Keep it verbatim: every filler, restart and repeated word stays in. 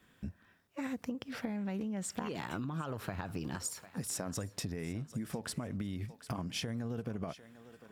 Yeah, thank you for inviting us back. Yeah, mahalo for having us. It sounds like today you folks might be um, sharing a little bit about